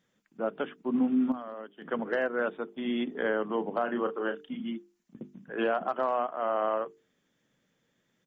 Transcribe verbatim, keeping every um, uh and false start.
د تش په نوم چې کوم غیر ریاستي لوبغاړي ورته ویل کېږي یا هغه